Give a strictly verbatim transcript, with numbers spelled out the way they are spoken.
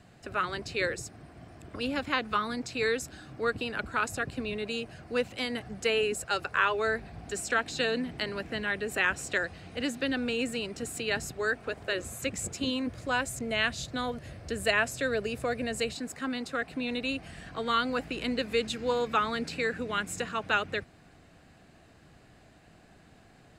to volunteers. We have had volunteers working across our community within days of our destruction and within our disaster. It has been amazing to see us work with the sixteen plus national disaster relief organizations come into our community, along with the individual volunteer who wants to help out their